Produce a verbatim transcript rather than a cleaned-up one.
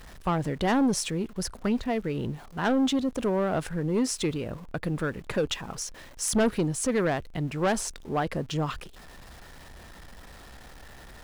Farther down the street was quaint Irene, lounging at the door of her new studio, a converted coach house, smoking a cigarette and dressed like a jockey.